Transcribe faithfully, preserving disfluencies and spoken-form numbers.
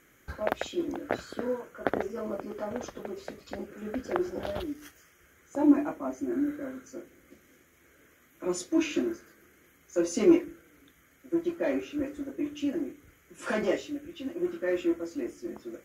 Вообще нет. Все как-то сделано для того, чтобы все-таки не полюбить, а возненавидеть. Самое опасное, мне кажется, распущенность со всеми вытекающими отсюда причинами, входящими причинами и вытекающими последствиями отсюда.